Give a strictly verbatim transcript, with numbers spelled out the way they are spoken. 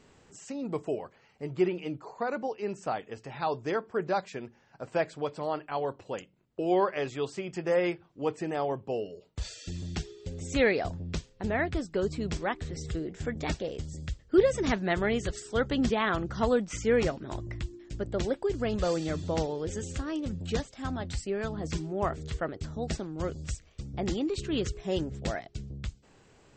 seen before and getting incredible insight as to how their production affects what's on our plate. Or, as you'll see today, what's in our bowl. Cereal, America's go-to breakfast food for decades. Who doesn't have memories of slurping down colored cereal milk? But the liquid rainbow in your bowl is a sign of just how much cereal has morphed from its wholesome roots, and the industry is paying for it.